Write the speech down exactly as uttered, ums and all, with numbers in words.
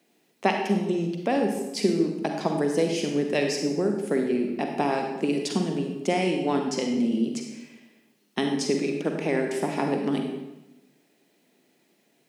That can lead both to a conversation with those who work for you about the autonomy they want and need, and to be prepared for how it might